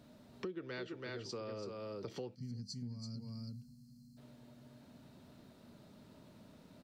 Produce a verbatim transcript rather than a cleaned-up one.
Pretty good match. Pretty good match against, uh, the full Hit Squad.